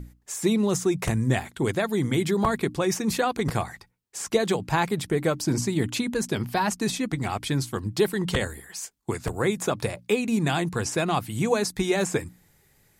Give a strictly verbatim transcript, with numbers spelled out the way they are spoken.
Seamlessly connect with every major marketplace and shopping cart. Schedule package pickups and see your cheapest and fastest shipping options from different carriers with rates up to eighty-nine percent off U S P S and